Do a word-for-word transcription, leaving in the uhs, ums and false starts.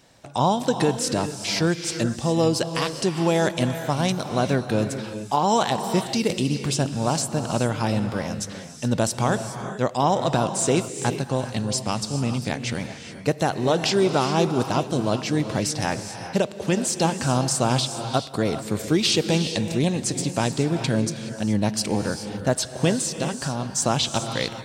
All the good stuff, shirts and polos, activewear, and fine leather goods, all at fifty to eighty percent less than other high-end brands. And the best part? They're all about safe, ethical, and responsible manufacturing. Get that luxury vibe without the luxury price tag. Hit up quince.com slash upgrade for free shipping and three sixty-five day returns on your next order. That's quince.com slash upgrade.